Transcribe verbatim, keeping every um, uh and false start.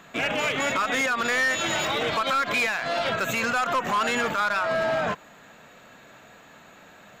अभी हमने पता किया है तहसीलदार तो फोन ही नहीं उठा रहा।